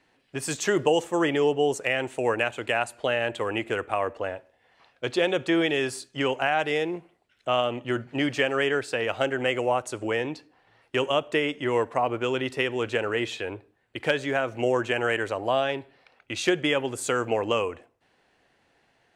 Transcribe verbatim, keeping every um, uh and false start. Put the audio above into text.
This is true both for renewables and for a natural gas plant or a nuclear power plant. What you end up doing is you'll add in um, your new generator, say one hundred megawatts of wind. You'll update your probability table of generation. Because you have more generators online, you should be able to serve more load.